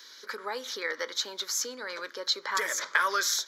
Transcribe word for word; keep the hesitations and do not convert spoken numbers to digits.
You could write here that a change of scenery would get you past... Damn it, Alice!